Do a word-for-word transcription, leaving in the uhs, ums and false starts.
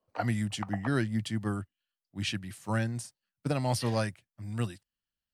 I'm a YouTuber, you're a YouTuber, we should be friends. But then I'm also like, I'm really